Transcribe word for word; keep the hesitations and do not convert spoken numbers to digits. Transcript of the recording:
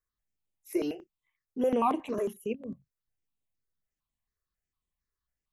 Sim. No norte, lá em cima.